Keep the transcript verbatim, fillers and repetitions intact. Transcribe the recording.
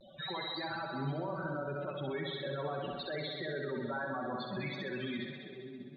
kort, ja, morgen naar de tatoeïst en dan laat je twee sterren erop bij, maar want drie sterren doe je